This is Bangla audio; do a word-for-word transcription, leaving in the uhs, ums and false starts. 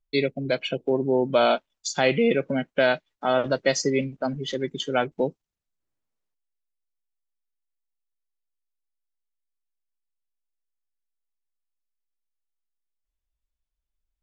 এরকম ব্যবসা করব, বা সাইডে এরকম একটা আলাদা প্যাসিভ ইনকাম হিসেবে কিছু রাখবো।